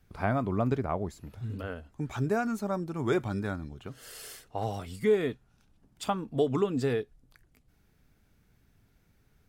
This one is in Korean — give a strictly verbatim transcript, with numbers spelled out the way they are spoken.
다양한 논란들이 나오고 있습니다. 음. 네. 그럼 반대하는 사람들은 왜 반대하는 거죠? 아, 이게 참 뭐 물론 이제